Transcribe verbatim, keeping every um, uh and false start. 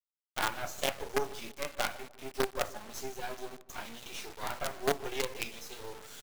खाना सेट हो चुके हैं ताकि जो आसानी से जाए जो फाइनली शुरुआत है वो बढ़िया तरीके से हो।